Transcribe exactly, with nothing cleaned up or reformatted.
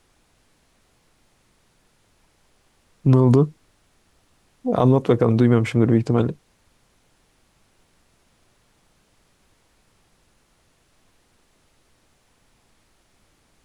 Ne oldu? Anlat bakalım. Duymamışımdır büyük ihtimalle.